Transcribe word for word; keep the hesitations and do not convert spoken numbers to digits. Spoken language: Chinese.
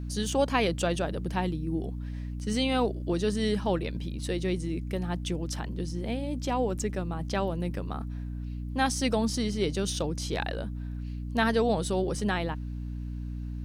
直说他也拽拽的不太理我，只是因为我就是厚脸皮，所以就一直跟他纠缠，就是哎、欸、教我这个嘛，教我那个嘛。那试工试一试也就熟起来了。那他就问我说我是哪里来，